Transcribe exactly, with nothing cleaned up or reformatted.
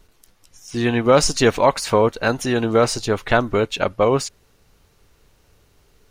The University of Oxford and the University of Cambridge are both